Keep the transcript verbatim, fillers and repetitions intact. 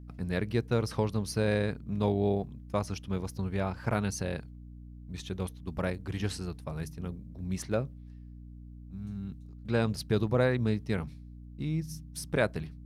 енергията, разхождам се много, това също ме възстановява, храня се, мисля, че е доста добре, грижа се за това, наистина го мисля. Гледам да спя добре и медитирам. И с приятели.